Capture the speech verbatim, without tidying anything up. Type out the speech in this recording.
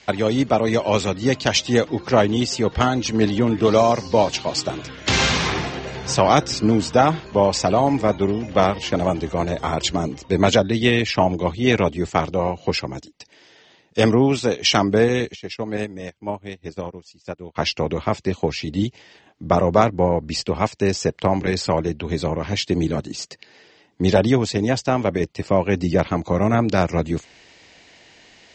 دریایی برای آزادی کشتی اوکراینی سی و پنج میلیون دلار باج خواستند. ساعت نوزده با سلام و درود بر شنوندگان ارجمند. به مجله شامگاهی رادیو فردا خوش آمدید. امروز شنبه ششم مهر ماه هزار و سیصد و هشتاد و هفت خورشیدی برابر با بیست و هفتم سپتامبر سال دو هزار و هشت میلادی است. میرعلی حسینی هستم و به اتفاق دیگر همکارانم در رادیو